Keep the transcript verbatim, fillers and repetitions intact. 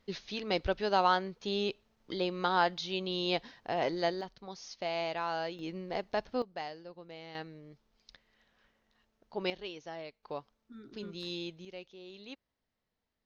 il film hai proprio davanti le immagini, eh, l- l'atmosfera, i- è, è proprio bello come, mm, come resa, ecco. Mm, mm. Quindi direi che il libro